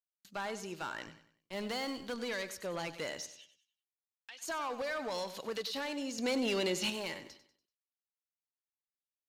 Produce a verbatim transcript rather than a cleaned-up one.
by Zevon. And then the lyrics go like this. I saw a werewolf with a Chinese menu in his hand.